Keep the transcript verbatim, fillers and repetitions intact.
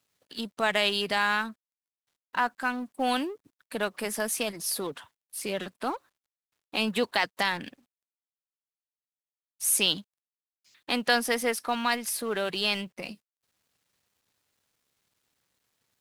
Y para ir a, a Cancún, creo que es hacia el sur, ¿cierto? En Yucatán, sí. Entonces es como al suroriente.